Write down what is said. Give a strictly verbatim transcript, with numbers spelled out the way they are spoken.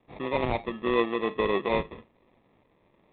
You're gonna have to do a little bit of that.